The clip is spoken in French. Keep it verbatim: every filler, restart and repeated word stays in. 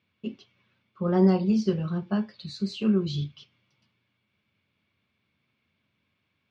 pour l'analyse de leur impact sociologique.